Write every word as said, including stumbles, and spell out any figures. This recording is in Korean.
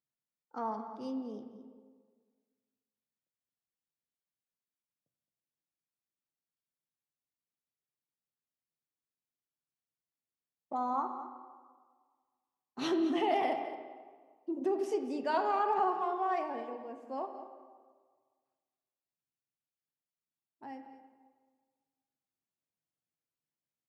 어, 끼니. 뭐? 안 돼. 근데 혹시 네가 하라 하와이 하려고 했어? 아이,